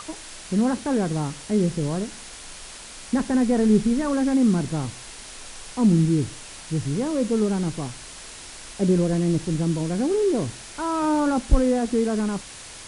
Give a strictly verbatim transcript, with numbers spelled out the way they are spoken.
Oh, que no l'està allargar. Ahí deixeu, ara. Ja estan aquí a relucideu, les anem marcar. Oh, mon Dieu. Relucideu i tot l'hora fa. E di loro ne spunzano un po' da cavolino. Oh, la polizia ci la cana.